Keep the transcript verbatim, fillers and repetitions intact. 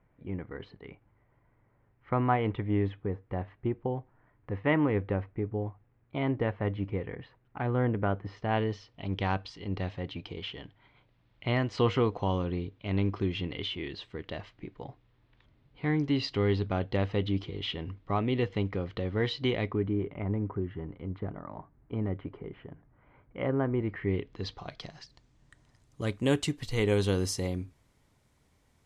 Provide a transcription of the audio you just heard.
university. From my interviews with deaf people, the family of deaf people, and deaf educators, I learned about the status and gaps in deaf education, and social equality and inclusion issues for deaf people. Hearing these stories about deaf education brought me to think of diversity, equity, and inclusion in general in education, and led me to create this podcast. Like no two potatoes are the same,